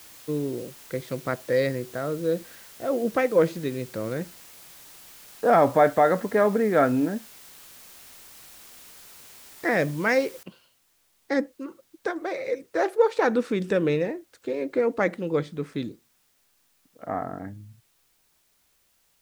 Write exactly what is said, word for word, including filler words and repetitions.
o questão paterna e tal. É, é, o pai gosta dele então, né? Ah, o pai paga porque é obrigado, né? É, mas é, também ele deve gostar do filho também, né? Quem, quem é o pai que não gosta do filho? Ah,